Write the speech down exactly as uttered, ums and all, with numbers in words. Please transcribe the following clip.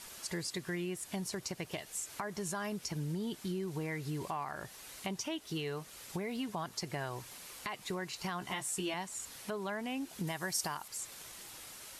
Master's degrees and certificates are designed to meet you where you are and take you where you want to go. At Georgetown S C S, the learning never stops.